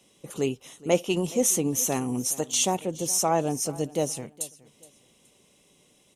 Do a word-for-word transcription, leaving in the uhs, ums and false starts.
making hissing sounds that shattered the silence of the desert.